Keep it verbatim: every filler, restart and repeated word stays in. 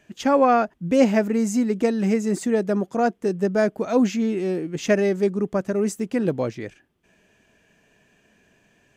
چاوا به هفریزی لگل هزین سوریا دموکرات دبا کو او جی شر و گروپا تروریست کل باجیر